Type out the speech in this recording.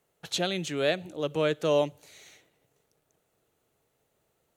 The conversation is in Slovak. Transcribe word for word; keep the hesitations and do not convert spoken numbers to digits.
challengeuje, lebo je to